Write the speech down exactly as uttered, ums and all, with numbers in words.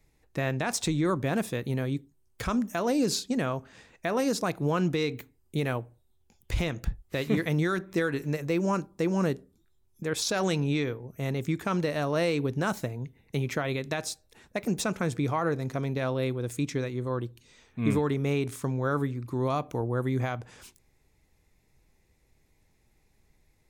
then that's to your benefit. You know, you come, L A is, you know, L A is like one big, you know, pimp that you're, and you're there to, they want, they want to, they're selling you. And if you come to L A with nothing and you try to get, that's, that can sometimes be harder than coming to L A with a feature that you've already, mm. you've already made from wherever you grew up or wherever you have.